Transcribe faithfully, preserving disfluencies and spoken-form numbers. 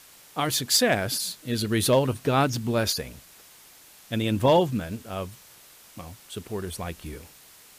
Our success is a result of God's blessing and the involvement of, well, supporters like you.